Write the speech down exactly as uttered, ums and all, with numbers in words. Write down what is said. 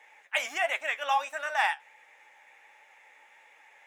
ไอ้เหี้ยเด็กที่ไหนก็ร้องอีกเท่านั้นแหละ